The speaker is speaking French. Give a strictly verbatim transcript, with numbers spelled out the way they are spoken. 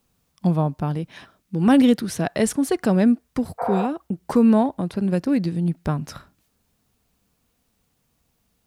On va en parler. Bon, malgré tout ça, est-ce qu'on sait quand même pourquoi ou comment Antoine Watteau est devenu peintre ?